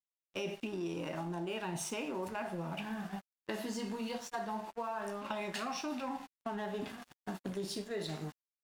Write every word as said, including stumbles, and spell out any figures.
Et puis on allait rincer au lavoir. Ah, elle faisait bouillir ça dans quoi alors? Avec grand chaudron. On avait des suiveuses.